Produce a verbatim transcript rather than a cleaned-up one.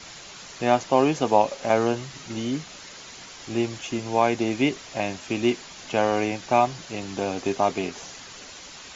There are stories about Aaron Lee, Lim Chee Wai David and Philip Jeyaretnam in the database.